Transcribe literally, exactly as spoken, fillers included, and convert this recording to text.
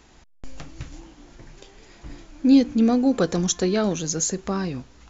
нет не могу потому что я уже засыпаю